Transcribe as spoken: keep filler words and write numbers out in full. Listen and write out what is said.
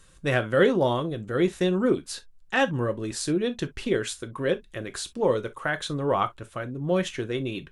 They have very long and very thin roots, admirably suited to pierce the grit and explore the cracks in the rock to find the moisture they need.